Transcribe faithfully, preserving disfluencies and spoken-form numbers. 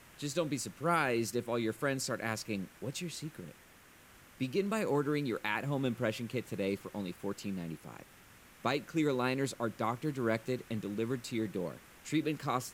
Just don't be surprised if all your friends start asking, what's your secret? Begin by ordering your at-home impression kit today for only fourteen ninety-five. Bite Clear aligners are doctor-directed and delivered to your door. Treatment costs